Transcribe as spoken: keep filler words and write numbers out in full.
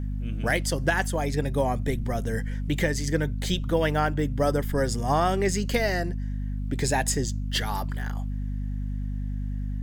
Mm-hmm. Right? So that's why he's going to go on Big Brother, because he's going to keep going on Big Brother for as long as he can, because that's his job now.